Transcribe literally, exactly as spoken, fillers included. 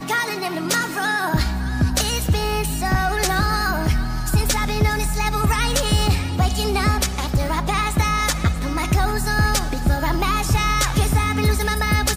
calling him tomorrow. It's been so long since I've been on this level right here. Waking up after I passed out, I put my clothes on before I mash out. Guess I've been losing my mind.